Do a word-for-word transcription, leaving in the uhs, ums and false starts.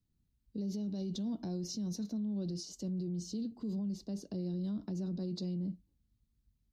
L'Azerbaïdjan a aussi un certain nombre de systèmes de missiles couvrant l'espace aérien azerbaïdjanais.